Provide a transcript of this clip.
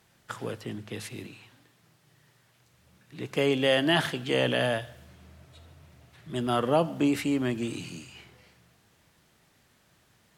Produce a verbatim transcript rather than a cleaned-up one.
إخوة كثيرين لكي لا نخجل من الرب في مجيئه.